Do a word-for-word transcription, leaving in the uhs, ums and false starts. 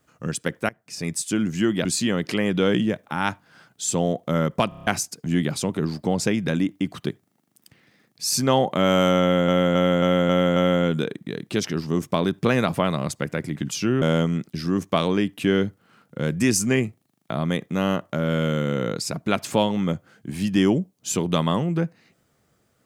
un spectacle qui s'intitule Vieux Garçon. Aussi un clin d'œil à son euh, podcast Vieux Garçon que je vous conseille d'aller écouter. Sinon, euh, de, qu'est-ce que je veux vous parler de plein d'affaires dans le spectacle et culture. Euh, je veux vous parler que euh, Disney a maintenant euh, sa plateforme vidéo sur demande